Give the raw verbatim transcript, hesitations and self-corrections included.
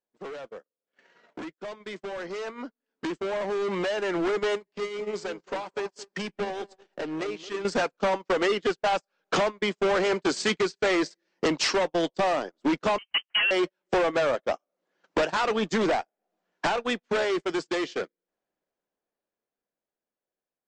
forever. We come before him, before whom men and women, kings and prophets, peoples and nations have come from ages past, come before him to seek his face in troubled times. We come to pray for America. But how do we do that? How do we pray for this nation?